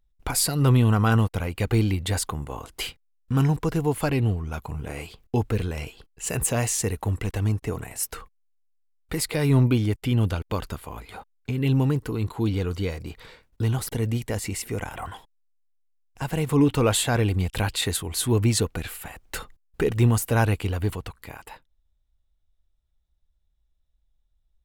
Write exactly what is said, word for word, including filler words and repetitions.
passandomi una mano tra i capelli già sconvolti. Ma non potevo fare nulla con lei o per lei senza essere completamente onesto. Pescai un bigliettino dal portafoglio e nel momento in cui glielo diedi, le nostre dita si sfiorarono. Avrei voluto lasciare le mie tracce sul suo viso perfetto per dimostrare che l'avevo toccata.